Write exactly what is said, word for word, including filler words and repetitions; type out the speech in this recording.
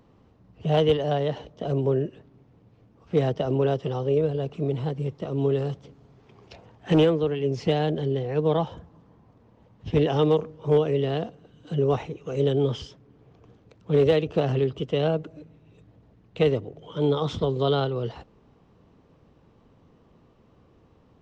في هذه الآية تأمل فيها تأملات عظيمة، لكن من هذه التأملات أن ينظر الإنسان أن العبرة في الأمر هو إلى الوحي وإلى النص. ولذلك أهل الكتاب كذبوا أن أصل الضلال والحق